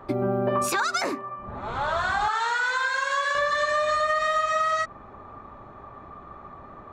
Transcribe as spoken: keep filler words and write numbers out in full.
勝負。